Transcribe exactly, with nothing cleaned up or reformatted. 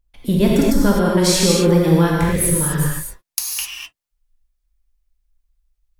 iria tũtugaga nacio mũthenya wa Christmas.